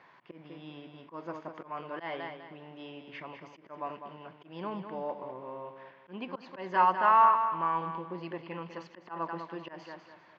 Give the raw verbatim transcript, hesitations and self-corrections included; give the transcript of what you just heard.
che di, di cosa sta provando lei, quindi diciamo che si trova un, un attimino un po', eh, non dico spaesata, ma un po' così perché non si aspettava questo gesto.